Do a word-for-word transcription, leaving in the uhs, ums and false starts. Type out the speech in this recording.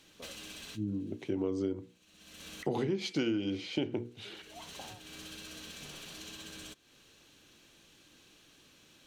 Hm, okay, mal sehen. Oh, richtig.